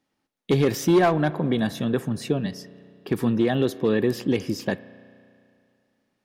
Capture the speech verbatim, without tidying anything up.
Ejercía una combinación de funciones, que fundían los poderes legislativo,